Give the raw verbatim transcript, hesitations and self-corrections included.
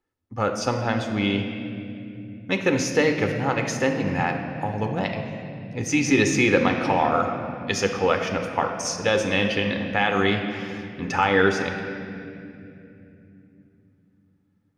But sometimes we make the mistake of not extending that all the way. It's easy to see that my car is a collection of parts. It has an engine and a battery and tires and